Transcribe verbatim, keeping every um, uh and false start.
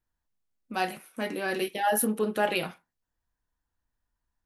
Vale, vale, vale, ya vas un punto arriba.